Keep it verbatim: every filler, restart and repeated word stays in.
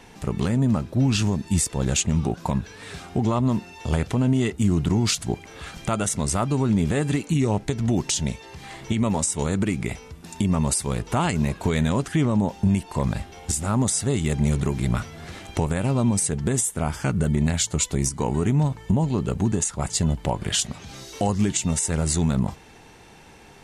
problemima, gužvom i spoljašnjom bukom. Uglavnom, lepo nam je i u društvu. Tada smo zadovoljni, vedri i opet bučni. Imamo svoje brige. Imamo svoje tajne koje ne otkrivamo nikome. Znamo sve jedni o drugima. Poveravamo se bez straha da bi nešto što izgovorimo moglo da bude shvaćeno pogrešno. Odlično se razumemo.